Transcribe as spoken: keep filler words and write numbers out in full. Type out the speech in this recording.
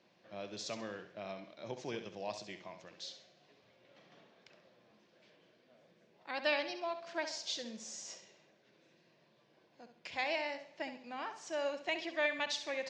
uh, this summer, um, hopefully at the Velocity conference. Are there any more questions? Okay, I think not. So thank you very much for your time.